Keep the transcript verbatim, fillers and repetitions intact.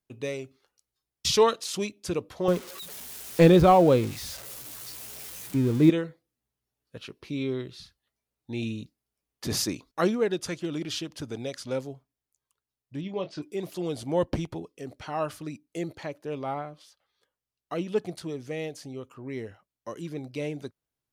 today. Short, sweet, to the point. And as always, be the leader that your peers need to see. Are you ready to take your leadership to the next level? Do you want to influence more people and powerfully impact their lives? Are you looking to advance in your career or even gain the